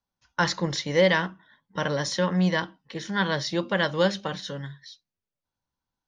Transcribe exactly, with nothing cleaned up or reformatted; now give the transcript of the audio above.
Es considera, per la seva mida, que és una relació per a dues persones.